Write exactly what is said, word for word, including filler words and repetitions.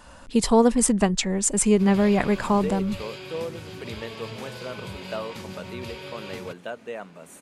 He told of his adventures as he had never yet recalled them.